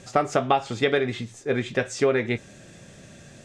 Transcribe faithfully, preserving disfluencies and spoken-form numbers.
Stanza basso sia per recitazione che